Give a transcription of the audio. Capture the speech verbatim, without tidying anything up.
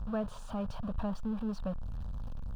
word to say to the person who's with